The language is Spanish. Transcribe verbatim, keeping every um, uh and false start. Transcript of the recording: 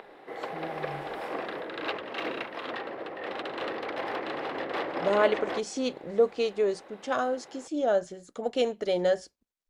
Vale, porque sí, lo que yo he escuchado es que si haces, como que entrenas